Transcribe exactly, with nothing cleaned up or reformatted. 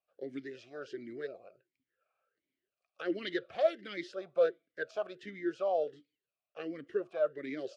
over these years in New England. I want to get paid nicely, but at seventy-two years old, I want to prove to everybody else